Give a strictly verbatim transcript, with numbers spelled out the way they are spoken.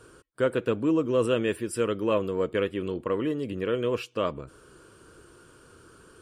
как это было глазами офицера Главного оперативного управления Генерального штаба.